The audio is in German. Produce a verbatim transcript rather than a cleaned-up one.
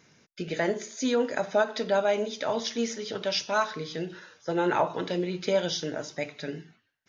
Die Grenzziehung erfolgte dabei nicht ausschließlich unter sprachlichen, sondern auch unter militärischen Aspekten.